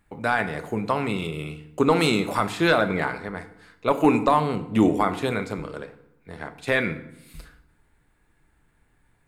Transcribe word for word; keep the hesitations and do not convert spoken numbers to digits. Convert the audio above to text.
ได้เนี่ยคุณต้องมีคุณต้องมีความเชื่ออะไรบางอย่างใช่ไหมแล้วคุณต้องอยู่ความเชื่อนั้นเสมอเลยนะครับเช่น